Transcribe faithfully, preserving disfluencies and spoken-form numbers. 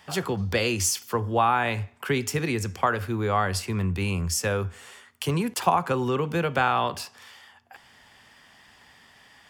logical base for why creativity is a part of who we are as human beings. So can you talk a little bit about